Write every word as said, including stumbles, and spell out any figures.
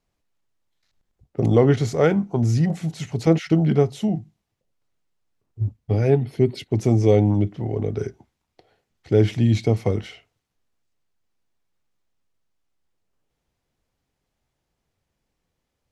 Dann logge ich das ein und siebenundfünfzig Prozent stimmen dir dazu. Nein, vierzig Prozent sagen Mitbewohner daten. Vielleicht liege ich da falsch.